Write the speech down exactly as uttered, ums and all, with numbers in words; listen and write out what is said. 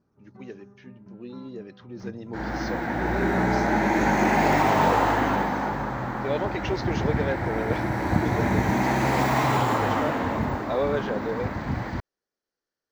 Du coup, il n'y avait plus de bruit, il y avait tous les animaux qui sortaient. C'est vraiment quelque chose que je regrette. Euh... ah ouais, ouais, j'ai adoré.